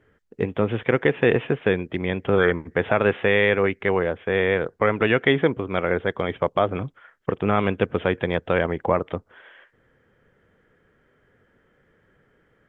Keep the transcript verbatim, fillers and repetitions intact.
Entonces creo que ese, ese sentimiento de empezar de cero y qué voy a hacer. Por ejemplo, yo qué hice, pues me regresé con mis papás, ¿no? Afortunadamente, pues ahí tenía todavía mi cuarto.